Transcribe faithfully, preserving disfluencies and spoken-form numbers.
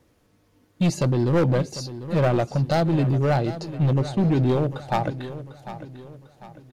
Isabel Roberts era la contabile di Wright nello studio di Oak Park.